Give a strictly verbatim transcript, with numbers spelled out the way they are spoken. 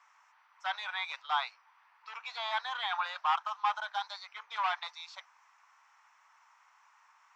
चा निर्णय घेतला आहे. तुर्कीच्या या निर्णयामुळे भारतात मात्र कांद्याच्या किमती वाढण्याची शक्यता